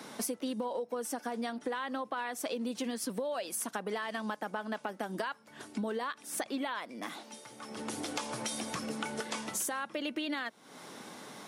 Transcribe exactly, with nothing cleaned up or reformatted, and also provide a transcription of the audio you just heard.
Positibo ukol sa kanyang plano para sa Indigenous Voice sa kabila ng matabang na pagtanggap mula sa ilan. Sa Pilipinas,